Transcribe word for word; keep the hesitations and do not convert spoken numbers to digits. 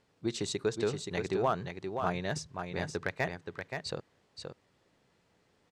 which is equals to negative one, negative one minus minus the bracket, we have the bracket. So so